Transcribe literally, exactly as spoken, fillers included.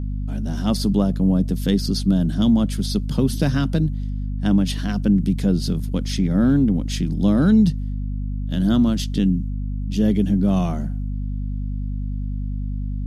All right, the House of Black and White, The Faceless Men, how much was supposed to happen, how much happened because of what she earned and what she learned, and how much did Jaqen H'ghar